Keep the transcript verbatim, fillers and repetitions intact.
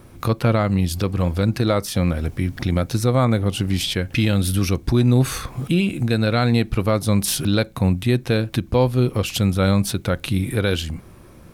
kotarami z dobrą wentylacją, najlepiej klimatyzowanych oczywiście, pijąc dużo płynów i generalnie prowadząc lekką dietę, typowy, oszczędzający taki reżim.